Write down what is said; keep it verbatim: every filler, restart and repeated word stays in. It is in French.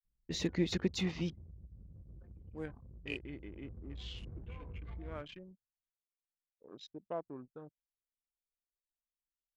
ce que ce que tu vis. Ouais. Et, et, et, et, et ce que tu tu t'imagines, euh, c'est pas tout le temps.